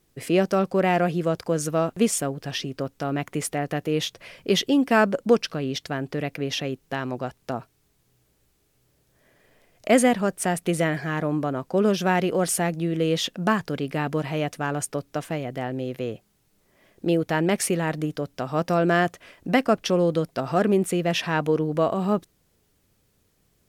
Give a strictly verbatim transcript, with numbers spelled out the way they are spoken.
Fiatal korára hivatkozva visszautasította a megtiszteltetést, és inkább Bocskai István törekvéseit támogatta. ezerhatszáztizenháromban a kolozsvári országgyűlés Báthori Gábor helyett választotta fejedelmévé. Miután megszilárdította hatalmát, bekapcsolódott a harminc éves háborúba a Habsburg